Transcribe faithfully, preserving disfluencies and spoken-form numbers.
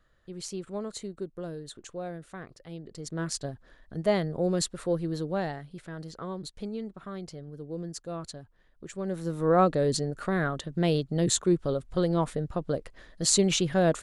He received one or two good blows, which were in fact aimed at his master, and then, almost before he was aware, he found his arms pinioned behind him with a woman's garter, which one of the viragos in the crowd had made no scruple of pulling off in public as soon as she heard